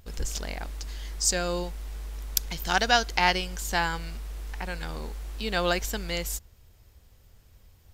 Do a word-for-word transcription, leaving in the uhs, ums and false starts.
with this layout. So I thought about adding some, I don't know, you know, like some mist